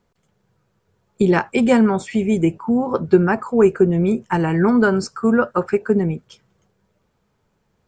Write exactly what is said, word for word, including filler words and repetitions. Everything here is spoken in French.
Il a également suivi des cours de macroéconomie à la London School of Economics.